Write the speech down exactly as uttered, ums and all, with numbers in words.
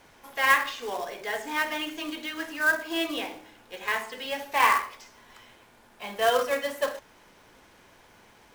Factual. It doesn't have anything to do with your opinion. It has to be a fact. And those are the